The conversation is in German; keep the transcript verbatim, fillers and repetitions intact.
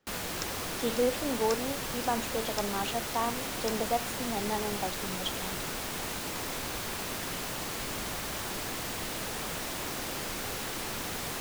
Die Hilfen wurden, wie beim späteren Marshallplan, den besetzten Ländern in Rechnung gestellt.